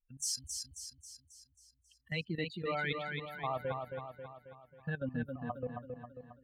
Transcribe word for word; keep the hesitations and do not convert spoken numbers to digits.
Thank you that you are a Father, heaven, heaven, heaven, heaven.